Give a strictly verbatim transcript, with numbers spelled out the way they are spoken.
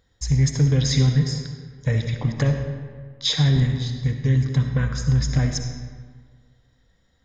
En estas versiones, la dificultad "Challenge" de Delta Max no está disponible.